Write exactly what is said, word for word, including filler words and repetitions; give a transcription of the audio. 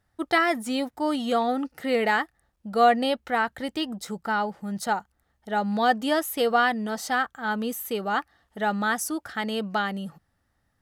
एउटा जीवको यौन क्रीडा गर्ने प्राकृतिक झुकाउ हुन्छ र मद्य सेवा नसा आमिष सेवा र मासु खाने बानी हो।